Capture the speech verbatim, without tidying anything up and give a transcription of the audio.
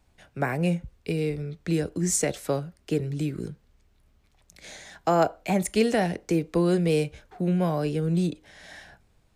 mange øh, bliver udsat for gennem livet. Og han skildrer det både med humor og ironi,